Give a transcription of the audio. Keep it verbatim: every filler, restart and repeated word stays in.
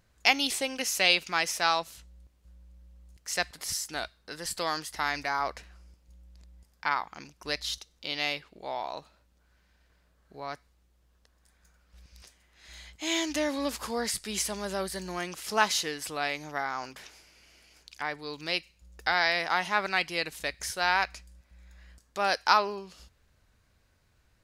anything to save myself. Except that the, snow, the storm's timed out. Ow, I'm glitched in a wall. What? And there will of course be some of those annoying fleshes laying around. I will make... I, I have an idea to fix that. But I'll...